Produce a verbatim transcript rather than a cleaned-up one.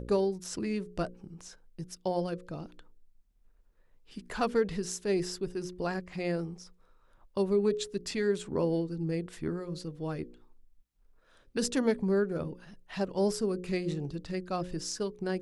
gold sleeve buttons. It's all I've got. He covered his face with his black hands, over which the tears rolled and made furrows of white. Mister McMurdo had also occasion to take off his silk night